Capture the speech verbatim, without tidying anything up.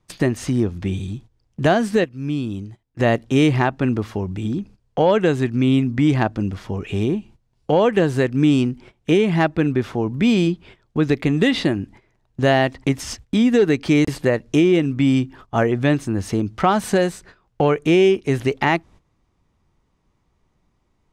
and C of B, does that mean that A happened before B? Or does it mean B happened before A? Or does that mean A happened before B with the condition that it's either the case that A and B are events in the same process, or A is the act